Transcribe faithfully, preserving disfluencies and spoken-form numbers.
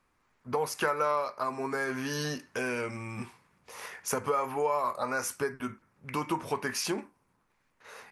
Dans ce cas-là, à mon avis, euh, ça peut avoir un aspect de d'autoprotection